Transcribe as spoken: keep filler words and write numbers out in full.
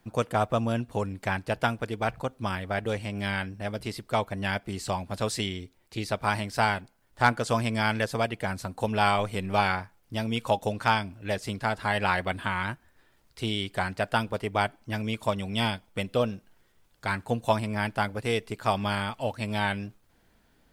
กฎการประเมินผลการจัดตั้งปฏิบัติกฎหมายว่าโดยแรงงานในวันที่สิบเก้ากันยายนปีสองพันยี่สิบสี่ที่สภาแห่งชาติทางกระทรวงแรงงานและสวัสดิการสังคมลาวเห็นว่ายังมีข้อคงค้างและสิ่งท้าทายหลายปัญหาที่การจัดตั้งปฏิบัติยังมีข้อยุ่งยากเป็นต้นการคุ้มครองแรงงานต่างประเทศที่เข้ามาออกแรงงาน